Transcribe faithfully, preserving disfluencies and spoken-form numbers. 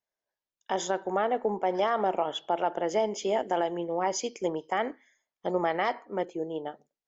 Es recomana acompanyar amb arròs per la presència de l'aminoàcid limitant anomenat metionina.